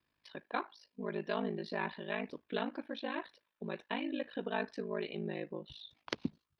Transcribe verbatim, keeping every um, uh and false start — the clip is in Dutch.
Gekapt worden dan in de zagerij tot planken verzaagd om uiteindelijk gebruikt te worden in meubels.